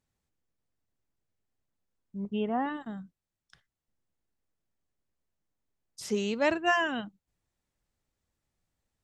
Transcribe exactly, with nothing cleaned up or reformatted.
Mira, sí, ¿verdad?